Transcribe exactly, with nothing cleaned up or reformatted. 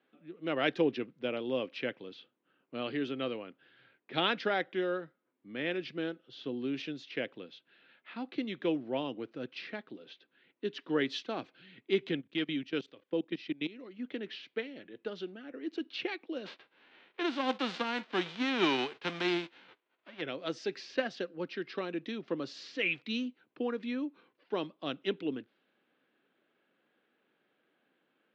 remember, I told you that I love checklists. Well, here's another one. Contractor Management Solutions Checklist. How can you go wrong with a checklist? It's great stuff. It can give you just the focus you need, or you can expand. It doesn't matter. It's a checklist. It is all designed for you to be, you know, a success at what you're trying to do from a safety point of view, from an implement